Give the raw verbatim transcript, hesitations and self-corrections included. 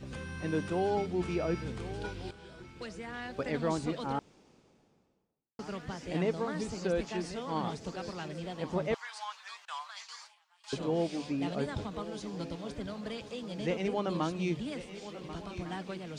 and the door will be open pues ya for everyone who asks, and everyone who searches asks, and for everyone the door will be open. Is there anyone among you